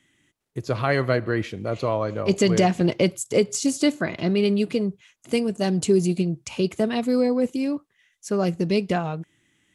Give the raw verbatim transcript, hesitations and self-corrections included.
It's a higher vibration. That's all I know. It's a Wait. definite, it's, it's just different. I mean, and you can, the thing with them too, is you can take them everywhere with you. So like the big dog,